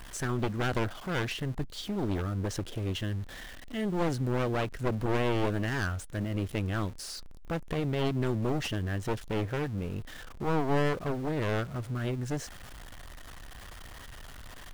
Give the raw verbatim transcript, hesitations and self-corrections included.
sounded rather harsh and peculiar on this occasion, and was more like the bray of an ass than anything else. But they made no motion as if they heard me, or were aware of my existence.